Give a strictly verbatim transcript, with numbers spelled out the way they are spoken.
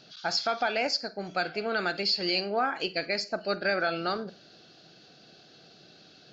Es fa palès que compartim una mateixa llengua i que aquesta pot rebre el nom de